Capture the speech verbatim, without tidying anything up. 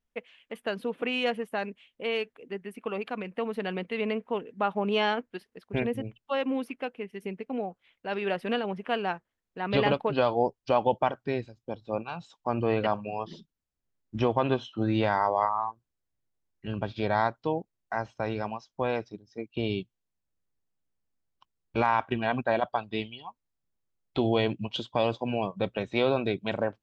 que están sufridas, están eh, desde psicológicamente, emocionalmente vienen co- bajoneadas, pues escuchen ese Ujú. tipo de música que se siente como la vibración de la música, la, la Yo creo que melancolía. yo hago, yo hago parte de esas personas cuando, digamos, yo cuando estudiaba en el bachillerato, hasta, digamos, puede decirse que la primera mitad de la pandemia tuve muchos cuadros como depresivos donde me